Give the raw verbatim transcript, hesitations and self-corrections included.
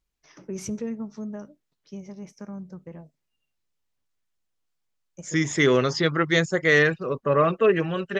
Porque siempre me confundo, pienso que es Toronto, pero es Sí, sí, uno Washington. siempre piensa que es o Toronto y un Montreal